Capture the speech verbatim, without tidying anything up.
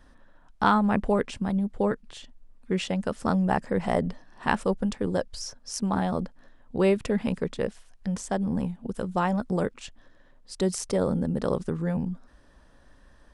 Ah, my porch, my new porch. Grushenka flung back her head, half opened her lips, smiled, waved her handkerchief, and suddenly, with a violent lurch, stood still in the middle of the room.